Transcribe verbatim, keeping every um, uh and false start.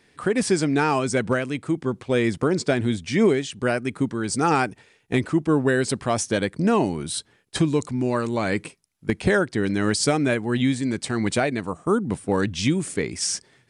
Criticism now is that Bradley Cooper plays Bernstein, who's Jewish. Bradley Cooper is not. And Cooper wears a prosthetic nose to look more like the character. And there were some that were using the term, which I'd never heard before, Jew face.